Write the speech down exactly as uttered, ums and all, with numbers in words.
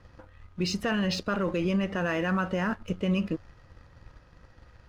Bizitzaren esparru gehienetara eramatea etenik.